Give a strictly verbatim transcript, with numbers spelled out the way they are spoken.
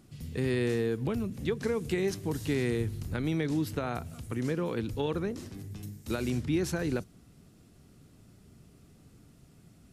Eh, bueno, yo creo que es porque a mí me gusta primero el orden, la limpieza y la